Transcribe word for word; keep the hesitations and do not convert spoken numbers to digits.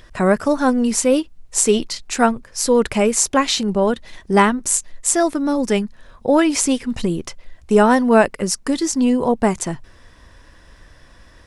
Coracle hung, you see? Seat, trunk, sword case, splashing board, lamps, silver moulding, all you see complete, the ironwork as good as new or better.